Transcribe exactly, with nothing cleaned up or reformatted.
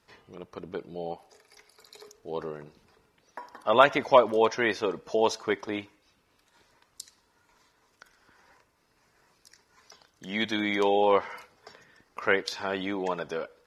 I'm going to put a bit more water in. I like it quite watery so it pours quickly. You do your crepes how you want to do it.